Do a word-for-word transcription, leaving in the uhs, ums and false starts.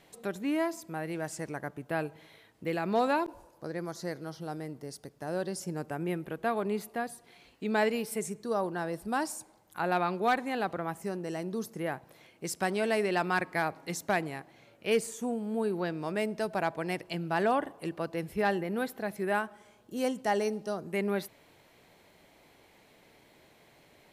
Estos días Madrid va a ser la capital de la moda. Podremos ser no solamente espectadores, sino también protagonistas. Y Madrid se sitúa una vez más a la vanguardia en la promoción de la industria española y de la marca España. Es un muy buen momento para poner en valor el potencial de nuestra ciudad y el talento de nuestra